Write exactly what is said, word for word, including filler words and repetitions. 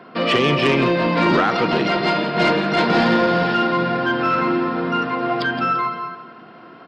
changing rapidly.